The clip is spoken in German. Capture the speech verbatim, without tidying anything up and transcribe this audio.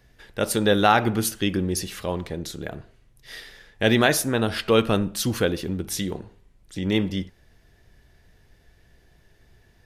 dazu in der Lage bist, regelmäßig Frauen kennenzulernen. Ja, die meisten Männer stolpern zufällig in Beziehungen. Sie nehmen die